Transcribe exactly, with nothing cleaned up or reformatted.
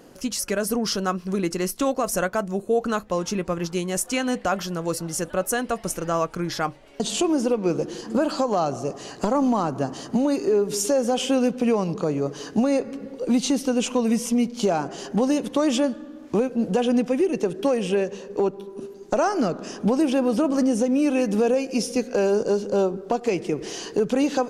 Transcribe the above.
Практически разрушена. Вылетели стекла в сорока двух окнах, получили повреждения стены, также на восемьдесят процентов пострадала крыша. Що ми зробили? Верхолази, громада, ми все зашили пленкою, ми відчистили школу від сміття. Були в той же, ви навіть не повірите, в той же от ранок були вже зроблені заміри дверей із цих е, е, пакетів. Приїхав